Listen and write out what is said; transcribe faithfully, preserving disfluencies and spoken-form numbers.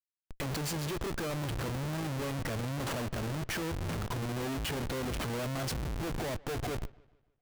Entonces yo creo que vamos por muy buen camino, falta mucho, como lo he dicho en todos los programas, poco a poco